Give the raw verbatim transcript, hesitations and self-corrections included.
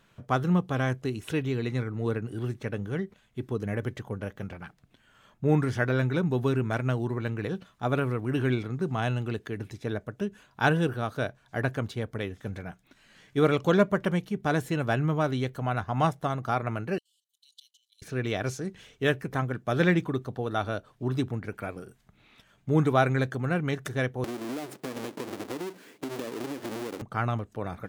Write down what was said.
பதும பராத்து இஸ்ரேலிய இளைஞர்கள் மூவரின் இறுதிச் சடங்குகள் இப்போது நடைபெற்றுக் கொண்டிருக்கின்றன. மூன்று சடலங்களும் வெவ்வேறு மரண ஊர்வலங்களில் அவரவர் வீடுகளிலிருந்து மாநிலங்களுக்கு எடுத்துச் செல்லப்பட்டு அருகருகாக அடக்கம் செய்யப்பட இருக்கின்றன. இவர்கள் கொல்லப்பட்டமைக்கு பலஸ்தீன வன்மவாத இயக்கமான ஹமாஸ் தான் காரணம் என்று இஸ்ரேலிய அரசு இதற்கு தாங்கள் பதிலடி கொடுக்கப் போவதாக உறுதி பூண்டிருக்கிறது. மூன்று வாரங்களுக்கு முன்னர் மேற்கு கரை பகுதியில் உல்லாச பயணம் மேற்கொண்டபோது இந்த இளைஞர்கள் மூவரும் காணாமற் போனார்கள்.